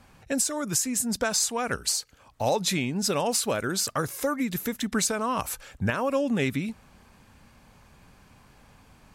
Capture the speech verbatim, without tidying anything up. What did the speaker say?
And so are the season's best sweaters. All jeans and all sweaters are thirty to fifty percent off, now at Old Navy.